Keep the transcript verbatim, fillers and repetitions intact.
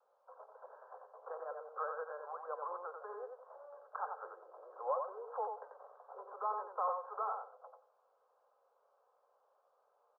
Kenyan President William Ruto said his country is working for peace in Sudan and South Sudan.